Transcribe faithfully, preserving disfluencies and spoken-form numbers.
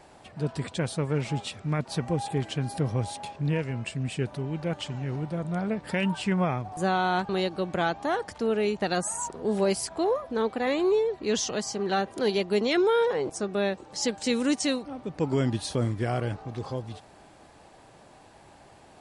dotychczasowe życie Matce Boskiej Częstochowskiej. Nie wiem, czy mi się to uda, czy nie uda, no ale chęci mam. Za mojego brata, który teraz u wojsku na Ukrainie, już osiem lat, no jego nie ma, co by szybciej wrócił. Aby pogłębić swoją wiarę, uduchowić.